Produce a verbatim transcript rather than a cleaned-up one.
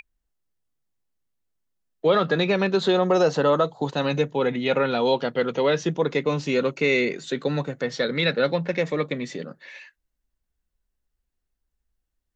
Bueno, técnicamente soy un hombre de acero ahora justamente por el hierro en la boca, pero te voy a decir por qué considero que soy como que especial. Mira, te voy a contar qué fue lo que me hicieron.